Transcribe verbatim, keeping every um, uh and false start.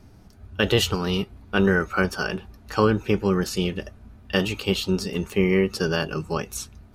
Additionally, under apartheid, colored people received educations inferior to that of whites.